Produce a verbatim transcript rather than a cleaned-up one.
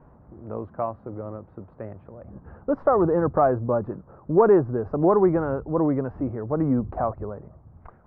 those costs have gone up substantially. Let's start with the enterprise budget. What is this? I mean, what are we gonna what are we gonna see here? What are you calculating?